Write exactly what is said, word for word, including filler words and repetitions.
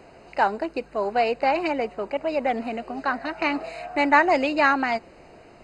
Cận các dịch vụ về y tế hay là dịch vụ kết nối gia đình thì nó cũng còn khó khăn. Nên đó là lý do mà